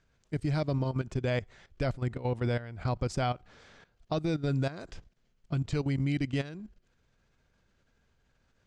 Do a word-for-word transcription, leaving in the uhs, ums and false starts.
If you have a moment today, definitely go over there and help us out. Other than that, until we meet again,